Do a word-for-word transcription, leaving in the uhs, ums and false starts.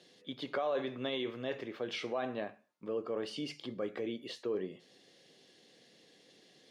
І тікали від неї в нетрі фальшування великоросійські байкарі історії.